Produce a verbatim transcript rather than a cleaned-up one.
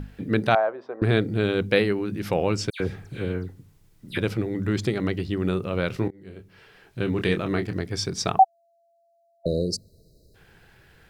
Men der er vi simpelthen øh, bagud i forhold til, øh, hvad er det for nogle løsninger, man kan hive ned, og hvad er det for nogle øh, modeller, man kan, man kan sætte sammen.